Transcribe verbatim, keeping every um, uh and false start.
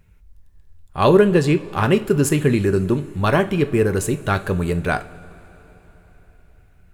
ஔரங்கசீப் அனைத்து திசைகளிலிருந்தும் மராட்டியப் பேரரசைத் தாக்க முயன்றார்.